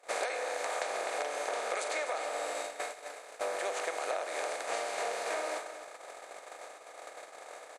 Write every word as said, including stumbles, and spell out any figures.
Hej, rozpiewa. Dios, qué malaria.